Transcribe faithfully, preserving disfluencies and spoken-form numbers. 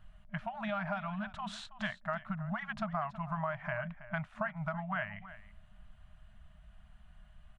If only I had a little stick, I could wave it about over my head and frighten them away.